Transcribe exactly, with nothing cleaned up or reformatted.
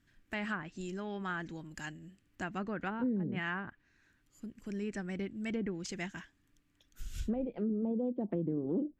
ไปหาฮีโร่มารวมกันแต่ปรากฏว่าอันเนี้ยคุณคุณลี่จะไม่ได้ไม่ได้ดูใช่ไหมคะไม่ไม่ได้จะไปดู